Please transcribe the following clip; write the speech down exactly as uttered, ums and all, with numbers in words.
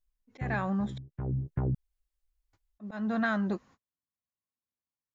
diventerà uno strumento abbandonando